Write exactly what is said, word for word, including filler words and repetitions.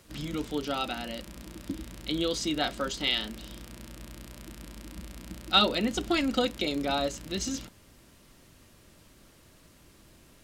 beautiful job at it. And you'll see that firsthand. Oh, and it's a point and click game, guys. This is